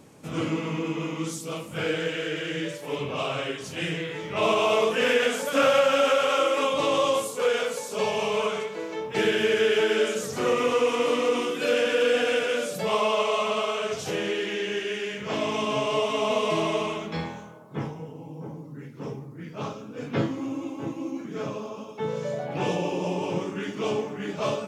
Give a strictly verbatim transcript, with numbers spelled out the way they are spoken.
Loose the faithful lightning of his terrible swift sword. His truth is marching on. Glory, glory, hallelujah. Glory, glory, hallelujah.